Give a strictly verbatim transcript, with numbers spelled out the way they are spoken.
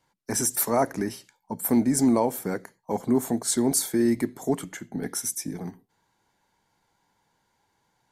Es ist fraglich, ob von diesem Laufwerk auch nur funktionsfähige Prototypen existieren.